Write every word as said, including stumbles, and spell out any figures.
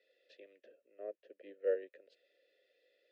seemed not to be very concerned.